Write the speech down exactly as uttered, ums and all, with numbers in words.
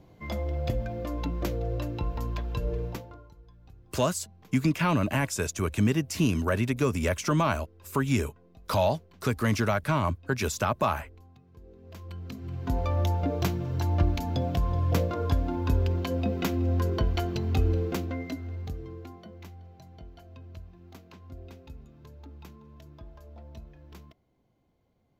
Plus, you can count on access to a committed team ready to go the extra mile for you. Call, click Grainger dot com, or just stop by.